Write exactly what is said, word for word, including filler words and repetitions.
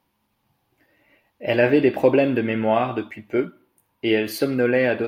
Elle avait des problèmes de mémoire depuis peu, et elle somnolait à